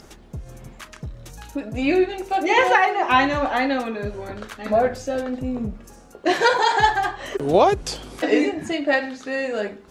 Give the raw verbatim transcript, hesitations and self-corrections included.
Do you even fucking Yes, know? I know. I know. I know when it was born. March seventeenth. What? Isn't Saint Patrick's Day like